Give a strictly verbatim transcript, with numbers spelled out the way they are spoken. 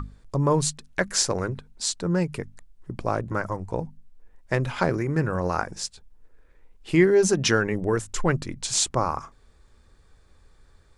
"A most excellent stomachic," replied my uncle, "and highly mineralized. Here is a journey worth twenty to Spa."